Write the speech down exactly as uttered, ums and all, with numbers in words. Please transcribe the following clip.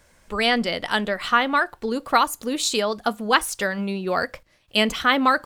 branded under Highmark Blue Cross Blue Shield of Western New York and Highmark